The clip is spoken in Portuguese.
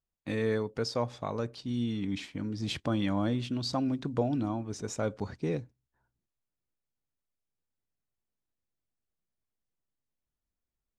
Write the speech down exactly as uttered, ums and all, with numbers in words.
É, o pessoal fala que os filmes espanhóis não são muito bons, não. Você sabe por quê?